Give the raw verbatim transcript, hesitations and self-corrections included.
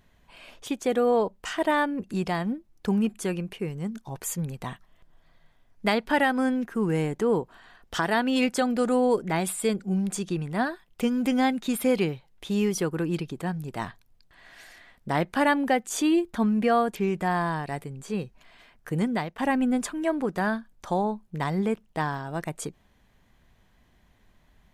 실제로 파람이란 독립적인 표현은 없습니다. 날파람은 그 외에도 바람이 일 정도로 날쌘 움직임이나 등등한 기세를 비유적으로 이르기도 합니다. 날파람같이 덤벼들다라든지 그는 날파람 있는 청년보다 더 날랬다와 같이